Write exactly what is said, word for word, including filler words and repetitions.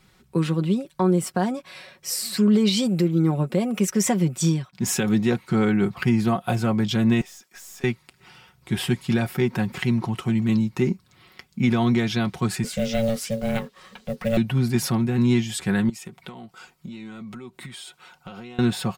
aujourd'hui en Espagne, sous l'égide de l'Union européenne. Qu'est-ce que ça veut dire ? Ça veut dire que le président azerbaïdjanais sait que ce qu'il a fait est un crime contre l'humanité. Il a engagé un processus génocidaire. Depuis le douze décembre dernier jusqu'à la mi-septembre, il y a eu un blocus. Rien ne sortait.